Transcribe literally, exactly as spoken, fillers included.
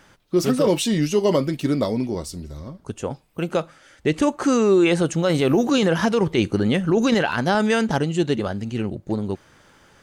그 상관없이 유저가 만든 길은 나오는 것 같습니다. 그렇죠. 그러니까 네트워크에서 중간에 이제 로그인을 하도록 돼 있거든요. 로그인을 안 하면 다른 유저들이 만든 길을 못 보는 거고.